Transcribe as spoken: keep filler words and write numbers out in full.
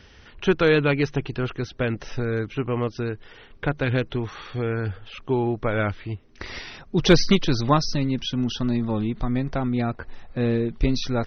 Czy to jednak jest taki troszkę spęd y, przy pomocy katechetów y, szkół, parafii? Uczestniczy z własnej nieprzymuszonej woli. Pamiętam, jak y, pięć lat